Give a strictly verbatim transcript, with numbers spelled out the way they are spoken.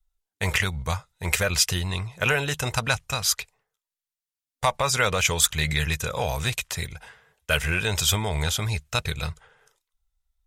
En klubba, en kvällstidning eller en liten tablettask. Pappas röda kiosk ligger lite avvikt till. Därför är det inte så många som hittar till den.